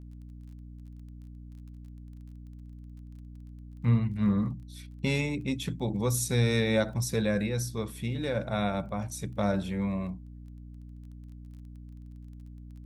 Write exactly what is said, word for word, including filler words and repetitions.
Uhum. E, e, tipo, você aconselharia a sua filha a participar de um.